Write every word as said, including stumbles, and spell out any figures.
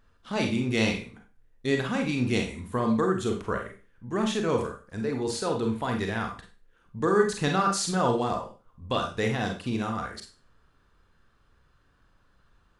Hiding game. In hiding game from birds of prey, brush it over and they will seldom find it out. Birds cannot smell well, but they have keen eyes.